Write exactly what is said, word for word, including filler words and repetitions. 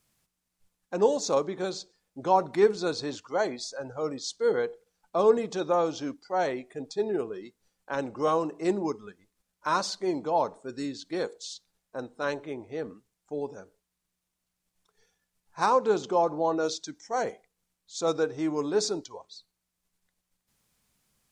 And also because God gives us his grace and Holy Spirit only to those who pray continually and groan inwardly, asking God for these gifts and thanking him for them. How does God want us to pray so that he will listen to us?